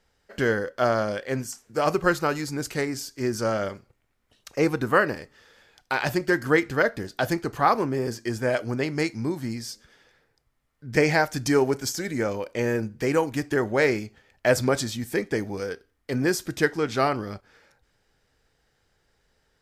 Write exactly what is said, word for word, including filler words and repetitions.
Uh, and the other person I'll use in this case is uh, Ava DuVernay. I, I think they're great directors. I think the problem is is that when they make movies, they have to deal with the studio, and they don't get their way as much as you think they would. In this particular genre,